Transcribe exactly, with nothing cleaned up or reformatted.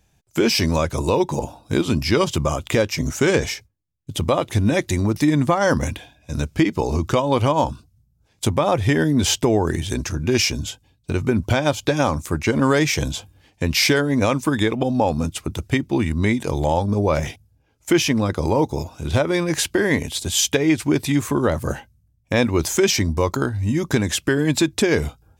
Fishing like a local isn't just about catching fish. It's about connecting with the environment and the people who call it home. It's about hearing the stories and traditions that have been passed down for generations and sharing unforgettable moments with the people you meet along the way. Fishing like a local is having an experience that stays with you forever. And with Fishing Booker, you can experience it too.